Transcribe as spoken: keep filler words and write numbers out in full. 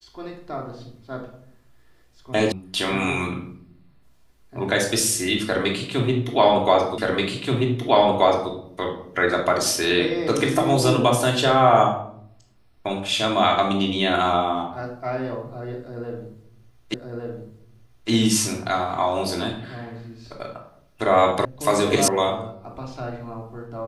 desconectado, assim, sabe? É, Desconectado. tinha um um lugar específico, era meio que que um ritual no quase, era meio que que um ritual no quase pra, pra ele aparecer. É, Tanto que eles estavam usando existe bastante a, como que chama, a menininha, a, a, a, El, a Eleven, a Eleven, isso, a, a onze, né? a onze, isso. Pra, pra É, fazer o ritual controlar lá. a passagem lá, o portal.